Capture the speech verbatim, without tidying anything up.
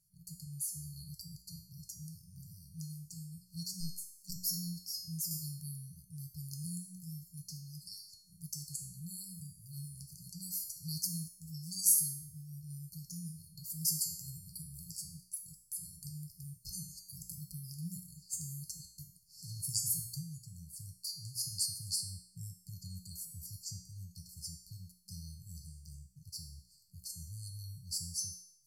Jag tycker det är svårt att hitta ett någonting. Jag tror att absolut en sådan början med pandemin var naturligt butiker stängde ner och vi har inte fått lyft. Och jag tror vad vi ser och vad man pratar med, det finns också att det kommer liksom att det är inte någon peak och att det är på väg ner, snarare tvärtom. Finns det faktorer till det? För att någonstans så finns det, vi pratar mycket om flexibelt, att det finns en punkt där e-handeln liksom accelererar och sen så